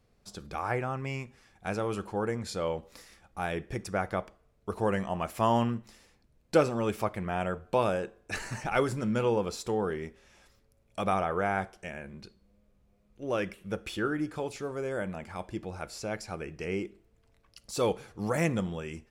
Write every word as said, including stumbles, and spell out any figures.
must have died on me as I was recording, so I picked back up recording on my phone. Doesn't really fucking matter, but I was in the middle of a story about Iraq and like the purity culture over there and like how people have sex, how they date. So randomly,